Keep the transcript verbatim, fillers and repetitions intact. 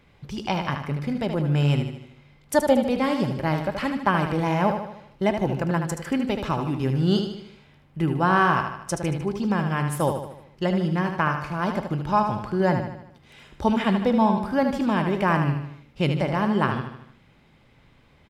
ที่แออัดกันขึ้นไปบนเมนจะเป็นไปได้อย่างไรก็ท่านตายไปแล้วและผมกำลังจะขึ้นไปเผาอยู่เดี๋ยวนี้หรือว่าจะเป็นผู้ที่มางานศพและมีหน้าตาคล้ายกับคุณพ่อของเพื่อนผมหันไปมองเพื่อนที่มาด้วยกันเห็นแต่ด้านหลัง